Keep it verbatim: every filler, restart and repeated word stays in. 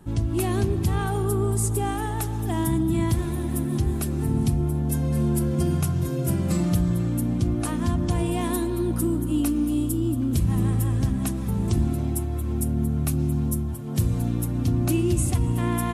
yang tahu segalanya. Apa yang ku inginkan di saat